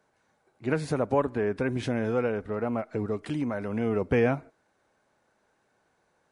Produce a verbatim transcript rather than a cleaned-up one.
Gracias al aporte de tres millones de dólares del programa Euroclima de la Unión Europea,